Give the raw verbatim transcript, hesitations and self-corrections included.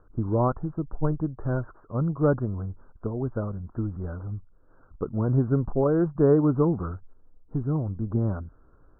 He wrought his appointed tasks ungrudgingly, though without enthusiasm. But when his employer's day was over, his own began.